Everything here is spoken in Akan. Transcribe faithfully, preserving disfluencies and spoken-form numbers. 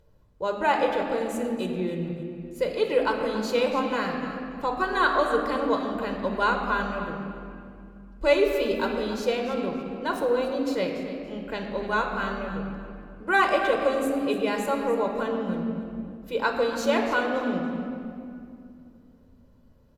Wabra etwa kwansin eduonu. Se idir akwanhyɛ hɔ na fa kwan a ozukan wɔ nkran obaakwa no do. Paifi akwanhyɛ no do na fa w'ani kyerɛ nkran obaakwa no do. Bra etwa kwansin eduasa koro wɔ kwan mu. Fi akwanhyɛ kwan no mu